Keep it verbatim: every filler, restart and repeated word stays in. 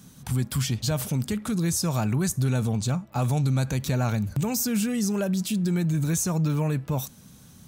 pouvez toucher. J'affronte quelques dresseurs à l'ouest de la Vandia avant de m'attaquer à l'arène. Dans ce jeu, ils ont l'habitude de mettre des dresseurs devant les portes.